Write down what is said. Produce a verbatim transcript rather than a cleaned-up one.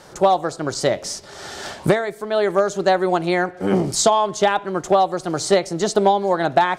twelve, verse number six. Very familiar verse with everyone here. Psalm chapter number twelve, verse number six. In just a moment, we're going to back